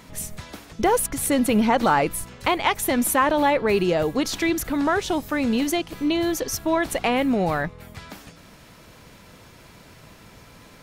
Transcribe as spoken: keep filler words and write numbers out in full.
dusk sensing headlights, and X M satellite radio, which streams commercial-free music, news, sports, and more.